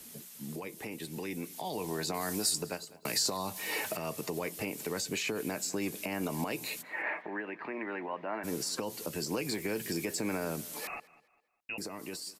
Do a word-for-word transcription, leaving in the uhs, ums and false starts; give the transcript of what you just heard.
white paint just bleeding all over his arm. This is the best I saw, uh, but the white paint for the rest of his shirt and that sleeve and the mic, really clean, really well done. I think the sculpt of his legs are good because it gets him in a... These aren't just